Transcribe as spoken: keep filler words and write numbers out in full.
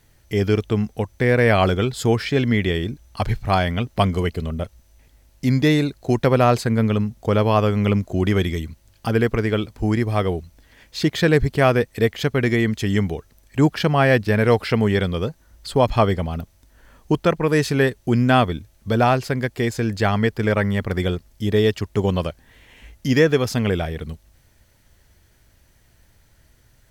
എതിർത്തും ഒട്ടേറെ ആളുകൾ സോഷ്യൽ മീഡിയയിൽ അഭിപ്രായങ്ങൾ പങ്കുവയ്ക്കുന്നുണ്ട്. ഇന്ത്യയിൽ കൂട്ടബലാത്സംഗങ്ങളും കൊലപാതകങ്ങളും കൂടി വരികയും അതിലെ പ്രതികൾ ഭൂരിഭാഗവും ശിക്ഷ ലഭിക്കാതെ രക്ഷപ്പെടുകയും ചെയ്യുമ്പോൾ രൂക്ഷമായ ജനരോക്ഷമുയരുന്നത് സ്വാഭാവികമാണ്. ഉത്തർപ്രദേശിലെ ഉന്നാവിൽ ബലാത്സംഗ കേസിൽ ജാമ്യത്തിലിറങ്ങിയ പ്രതികൾ ഇരയെ ചുട്ടുകൊന്നത് ഇതേ ദിവസങ്ങളിലായിരുന്നു.